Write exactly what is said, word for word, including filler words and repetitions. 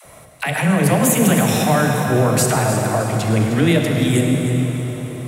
I, I don't know, it almost seems like a hardcore style of R P G. Like, you really have to be in